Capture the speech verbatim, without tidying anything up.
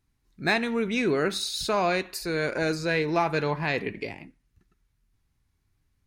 Many reviewers saw it uh, as a love-it-or-hate-it game.